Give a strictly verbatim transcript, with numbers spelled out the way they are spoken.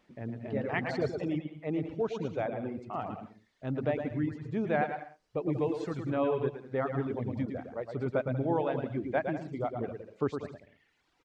and, and access any, any portion of that at any time. And the bank agrees to do that, but we both sort of know that they aren't really going to do that, right? So there's that moral ambiguity. That needs to be gotten rid of, first thing.